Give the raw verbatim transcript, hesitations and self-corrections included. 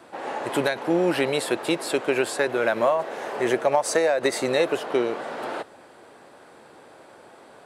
Et tout d'un coup, j'ai mis ce titre, Ce que je sais de la mort, et j'ai commencé à dessiner parce que